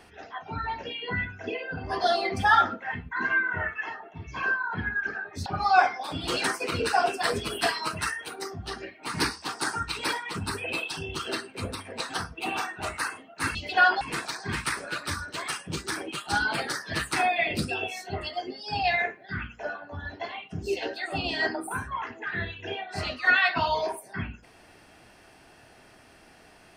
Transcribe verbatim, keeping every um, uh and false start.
Wiggle your tongue. Four. Only your tippy toe touches down. Shake it on the uh, let's turn. Shake it in the air. Shake your hands. Shake your eyeballs.